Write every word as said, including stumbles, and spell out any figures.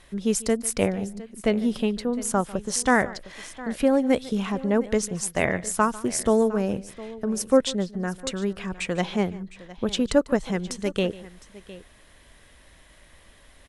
He stood staring. Then he came to himself with a start, and feeling that he had no business there, softly stole away, and was fortunate enough to recapture the hen, which he took with him to the gate.